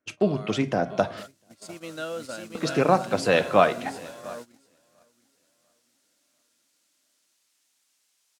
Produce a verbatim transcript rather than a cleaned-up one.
Jos puhuttu sitä, että oikeasti ratkaisee kaiken.